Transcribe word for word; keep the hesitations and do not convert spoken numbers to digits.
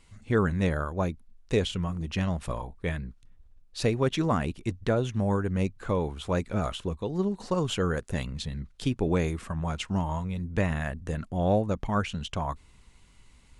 here and there, like this among the gentlefolk, and say what you like, it does more to make coves like us look a little closer at things and keep away from what's wrong and bad than all the parsons talk.